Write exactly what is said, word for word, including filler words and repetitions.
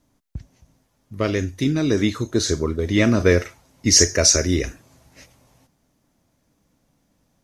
Valentina le dijo que se volverían a ver y se casarían.